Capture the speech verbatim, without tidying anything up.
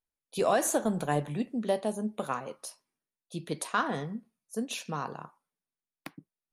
Die äußeren drei Blütenblätter sind breit, die Petalen sind schmaler.